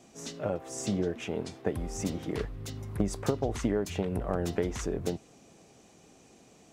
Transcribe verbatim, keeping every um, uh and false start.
of sea urchin that you see here. These purple sea urchin are invasive, and